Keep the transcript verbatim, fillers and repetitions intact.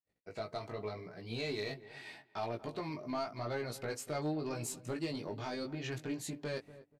tam problém nie je, ale potom má, má verejnosť predstavu len z tvrdení obhajoby, že v princípe